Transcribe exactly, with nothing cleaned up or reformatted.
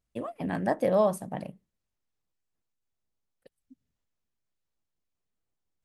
Y bueno, andate vos, aparece.